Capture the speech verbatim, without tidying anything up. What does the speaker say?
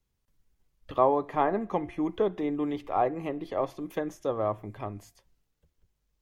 Traue keinem Computer, den du nicht eigenhändig aus dem Fenster werfen kannst.